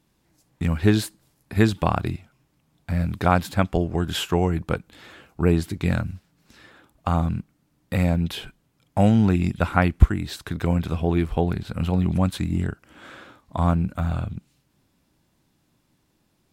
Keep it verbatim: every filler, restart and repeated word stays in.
you know, his his body and God's temple were destroyed but raised again. Um, and only the high priest could go into the Holy of Holies. It was only once a year on um,